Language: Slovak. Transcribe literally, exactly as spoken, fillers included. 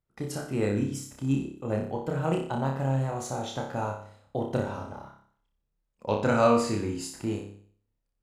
keď sa tie lístky len otrhali a nakrájala sa až taká otrhaná. Otrhal si lístky?